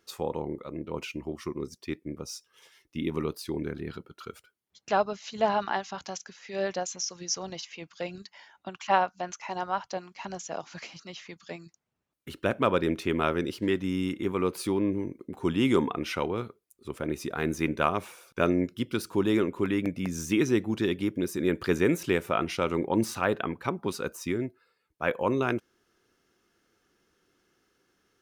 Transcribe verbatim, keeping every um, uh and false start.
Herausforderung an deutschen Hochschulen und Universitäten, was die Evaluation der Lehre betrifft? Ich glaube, viele haben einfach das Gefühl, dass es sowieso nicht viel bringt. Und klar, wenn es keiner macht, dann kann es ja auch wirklich nicht viel bringen. Ich bleibe mal bei dem Thema. Wenn ich mir die Evaluation im Kollegium anschaue, sofern ich sie einsehen darf, dann gibt es Kolleginnen und Kollegen, die sehr, sehr gute Ergebnisse in ihren Präsenzlehrveranstaltungen on-site am Campus erzielen. Bei Online